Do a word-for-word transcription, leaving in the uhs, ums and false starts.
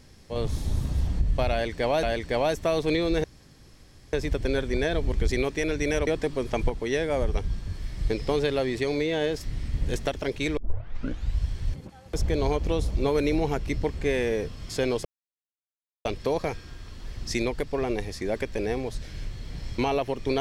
Pues para el que va, el que va a Estados Unidos necesita tener dinero, porque si no tiene el dinero, pues tampoco llega, ¿verdad? Entonces la visión mía es estar tranquilo. Es que nosotros no venimos aquí porque se nos antoja, sino que por la necesidad que tenemos. Malafortunadamente